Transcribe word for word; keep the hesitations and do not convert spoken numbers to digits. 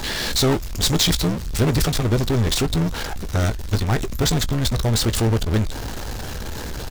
So smooth shift tool, very different from the bevel tool and extrude tool, uh, but in my personal experience not always straightforward to win.